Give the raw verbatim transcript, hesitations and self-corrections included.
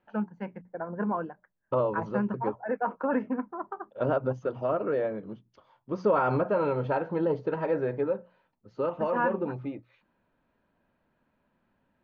وانت ساكت كده من غير ما اقول لك، اه عشان انت بالظبط خلاص كده. قريت افكاري. لا بس الحوار يعني مش، بص هو عامة انا مش عارف مين اللي هيشتري حاجة زي كده، بس هو مش الحوار برضه عارفه. مفيد.